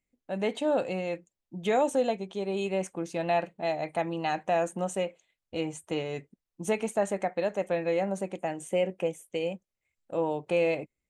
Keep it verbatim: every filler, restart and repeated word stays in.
De hecho, eh, yo soy la que quiere ir a excursionar, eh, a caminatas, no sé, este, sé que está cerca Perote, pero en realidad no sé qué tan cerca esté o qué.